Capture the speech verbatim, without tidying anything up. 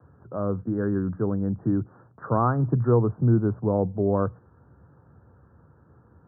of the area you're drilling into, trying to drill the smoothest well bore.